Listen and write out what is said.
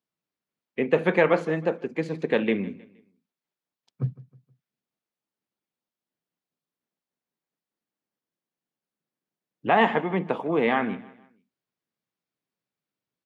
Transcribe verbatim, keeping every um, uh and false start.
أنت الفكرة بس إن أنت بتتكسف تكلمني. لا يا حبيبي أنت أخويا يعني.